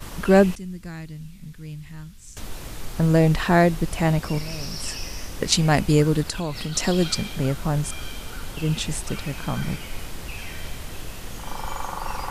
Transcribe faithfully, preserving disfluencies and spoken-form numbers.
grubbed in the garden and greenhouse, and learned hard botanical names, that she might be able to talk intelligently upon something that interested her comrade.